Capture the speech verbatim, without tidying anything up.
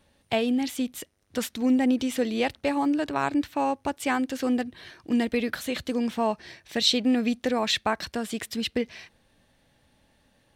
Einerseits, dass die Wunden nicht isoliert behandelt werden von Patienten, sondern unter Berücksichtigung von verschiedenen weiteren Aspekten, sei es zum Beispiel